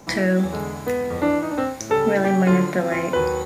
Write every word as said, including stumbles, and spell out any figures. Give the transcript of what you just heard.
to really manipulate.